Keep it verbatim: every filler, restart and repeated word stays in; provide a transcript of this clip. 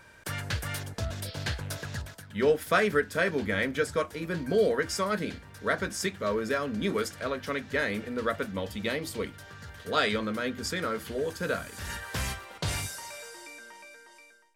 Your favourite table game just got even more exciting. Rapid Sikbo is our newest electronic game in the Rapid Multi-Game Suite. Play on the main casino floor today.